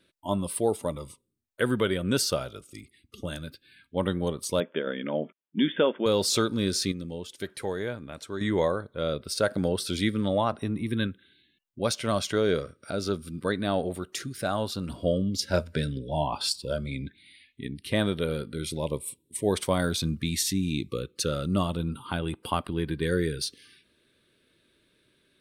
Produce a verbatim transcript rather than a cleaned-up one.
on the forefront of everybody on this side of the planet, wondering what it's like there. You know, New South Wales certainly has seen the most. Victoria, and that's where you are, uh, the second most. There's even a lot in even in Western Australia. As of right now, over two thousand homes have been lost. I mean, in Canada, there's a lot of forest fires in B C, but uh, not in highly populated areas.